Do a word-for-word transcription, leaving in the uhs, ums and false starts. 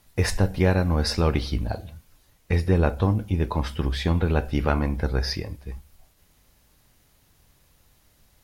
Esta tiara no es la original, es de latón y de construcción relativamente reciente.